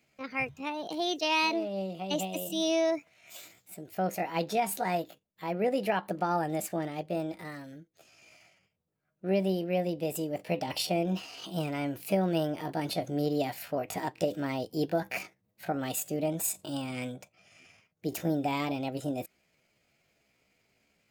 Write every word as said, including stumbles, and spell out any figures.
A heart. Hey, hey, Jen. Hey, hey, nice hey. to see you. Some folks are, I just like, I really dropped the ball on this one. I've been um, really, really busy with production, and I'm filming a bunch of media for to update my ebook for my students, and between that and everything that's